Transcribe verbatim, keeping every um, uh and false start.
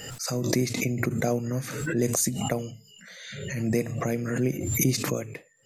southeast into town of Lexington, and then primarily eastward.